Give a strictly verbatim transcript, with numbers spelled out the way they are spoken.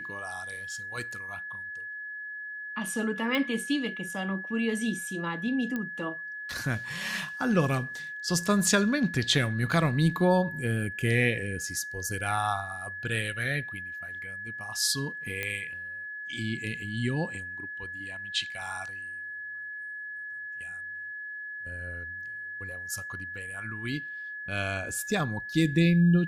particolare, se vuoi te lo racconto. Assolutamente sì, perché sono curiosissima. Dimmi tutto. Allora, sostanzialmente c'è un mio caro amico eh, che eh, si sposerà a breve, quindi fa il grande passo e, eh, i- e io e un gruppo di amici cari, ormai che da tanti anni eh, vogliamo un sacco di bene a lui, eh, stiamo chiedendo